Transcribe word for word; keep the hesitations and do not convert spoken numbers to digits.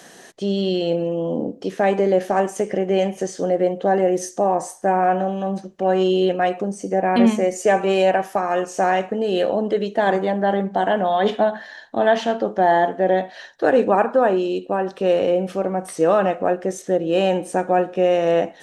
ti, mh, ti fai delle false credenze su un'eventuale risposta, non, non puoi mai considerare se Mm. sia vera, falsa, e quindi onde evitare di andare in paranoia, ho lasciato perdere. Tu a riguardo hai qualche informazione, qualche esperienza, qualche...